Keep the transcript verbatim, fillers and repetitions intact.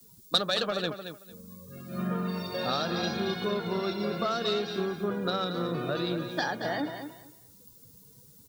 మనం బయటపడలేము. పారేసుకోబోయి పారేసుకున్నాను హరి.